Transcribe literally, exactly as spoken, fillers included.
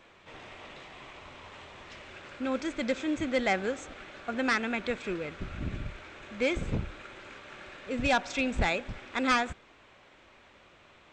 Notice the difference in the levels of the manometer fluid. This is the upstream side and has